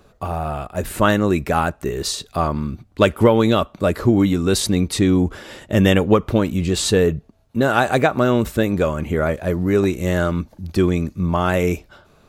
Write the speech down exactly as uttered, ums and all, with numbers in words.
uh, I finally got this. Um, like growing up, like who were you listening to? And then at what point you just said, no, I, I got my own thing going here. I, I really am doing my